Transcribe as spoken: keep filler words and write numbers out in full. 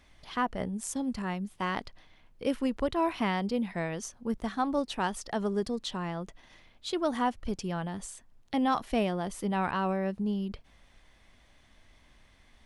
It happens sometimes that, if we put our hand in hers with the humble trust of a little child, she will have pity on us, and not fail us in our hour of need.